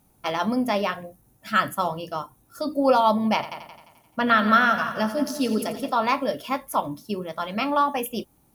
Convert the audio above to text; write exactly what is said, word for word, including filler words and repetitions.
แล้วมึงจะยังหารสองอีกอ่ะคือกูรอมึงแบบมานานมากอ่ะแล้วคือคิวจากที่ตอนแรกเหลือแค่สองคิวเนี่ยตอนนี้แม่งล่อไปสิบ